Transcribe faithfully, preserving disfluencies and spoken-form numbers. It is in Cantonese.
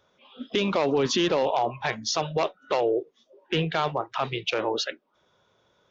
邊個會知道昂坪深屈道邊間雲吞麵最好食